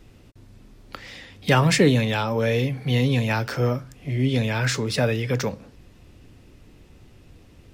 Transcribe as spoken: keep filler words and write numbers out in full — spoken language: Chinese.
杨氏影芽为绵影芽科鱼影芽属下的一个种。